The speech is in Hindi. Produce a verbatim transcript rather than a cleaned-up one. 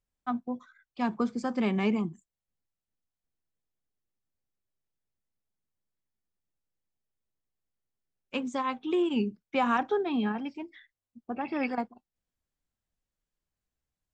आपको कि आपको उसके साथ रहना ही रहना है। Exactly exactly. प्यार तो नहीं यार, लेकिन पता चल जाता है।